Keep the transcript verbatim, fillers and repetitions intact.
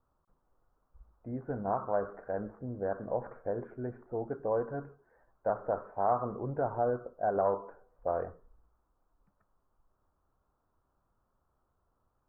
Diese Nachweisgrenzen werden oft fälschlich so gedeutet, dass das Fahren unterhalb erlaubt sei.